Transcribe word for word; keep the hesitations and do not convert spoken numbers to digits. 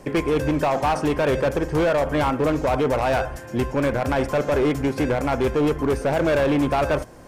एक दिन का अवकाश लेकर एकत्रित हुए और अपने आंदोलन को आगे बढ़ाया। लिक्को ने धरना स्थल पर एक दिवसीय धरना देते हुए पूरे शहर में रैली निकालकर